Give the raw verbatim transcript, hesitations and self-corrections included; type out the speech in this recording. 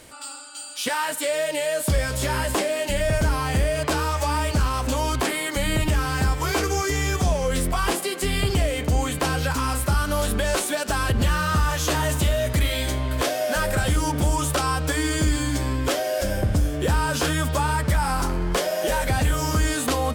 Счастье не свет, счастье не рай, это война внутри меня. Я вырву его из пасти теней, пусть даже останусь без света дня. Счастье крик на краю пустоты. Я жив пока, я горю изнутри.